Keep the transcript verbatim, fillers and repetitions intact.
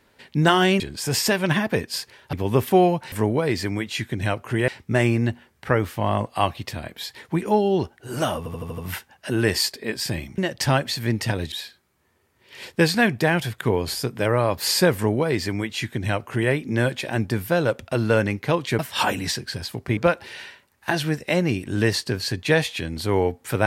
Nine, the seven habits. The four several ways in which you can help create main profile archetypes. We all love a list, it seems. Types of intelligence. There's no doubt, of course, that there are several ways in which you can help create, nurture, and develop a learning culture of highly successful people. But as with any list of suggestions, or for that